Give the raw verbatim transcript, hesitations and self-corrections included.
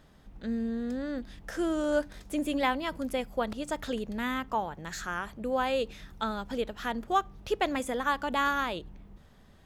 อืมคือจริงๆแล้วเนี่ยคุณเจควรที่จะคลีนหน้าก่อนนะคะด้วยเอ่อผลิตภัณฑ์พวกที่เป็นไมเซล่าก็ได้